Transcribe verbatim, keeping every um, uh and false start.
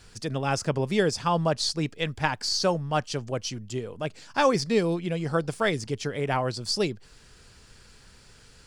in the last couple of years, how much sleep impacts so much of what you do. Like I always knew, you know, you heard the phrase, get your eight hours of sleep.